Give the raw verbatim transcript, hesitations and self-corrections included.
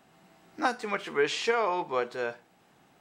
Not too much of a show, but uh,